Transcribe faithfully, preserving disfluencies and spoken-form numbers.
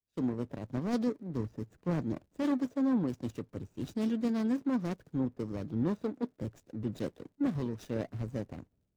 Чому витратну владу досить складно. Це робиться навмисно, щоб пересічна людина не змогла ткнути владу носом у текст бюджету, наголошує газета.